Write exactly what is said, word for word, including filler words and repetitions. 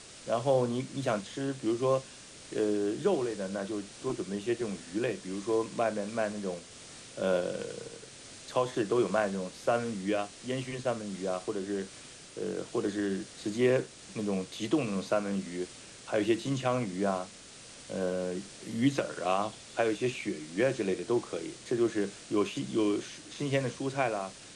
然后你你想吃，比如说呃肉类的，那就多准备一些这种鱼类，比如说外面卖那种呃超市都有卖这种三文鱼啊，烟熏三文鱼啊，或者是呃或者是直接那种急冻那种三文鱼，还有一些金枪鱼啊，呃鱼籽儿啊，还有一些鳕鱼啊之类的都可以。这就是有新有新鲜的蔬菜啦，